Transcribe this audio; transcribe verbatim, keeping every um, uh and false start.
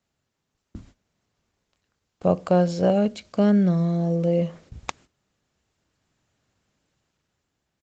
показать каналы.